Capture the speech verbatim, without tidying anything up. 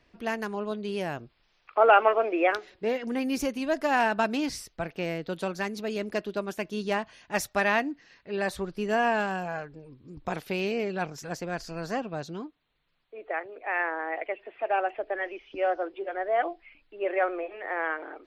Plana, molt bon dia. Hola, molt bon dia. Bé, una iniciativa que va més, perquè tots els anys veiem que tothom està aquí ja esperant la sortida per fer les, les seves reserves, no? I tant. Uh, aquesta serà la setena edició del Girona deu i realment uh,